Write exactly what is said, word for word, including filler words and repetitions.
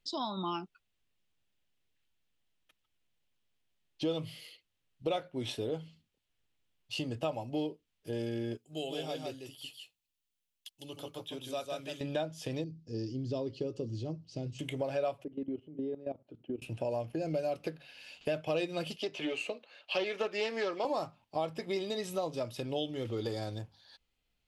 olmak. Canım, bırak bu işleri. Şimdi tamam, bu e, bu olayı hallettik. hallettik. Bunu, Bunu kapatıyoruz. Zaten, zaten elinden senin e, imzalı kağıt alacağım. Sen çünkü bana her hafta geliyorsun, bir yerine yaptırtıyorsun falan filan. Ben artık yani parayı da nakit getiriyorsun. Hayır da diyemiyorum ama artık velinden izin alacağım senin. Olmuyor böyle yani.